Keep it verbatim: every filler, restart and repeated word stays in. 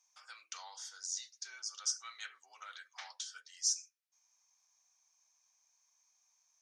im Dorf versiegte, so dass immer mehr Bewohner den Ort verließen.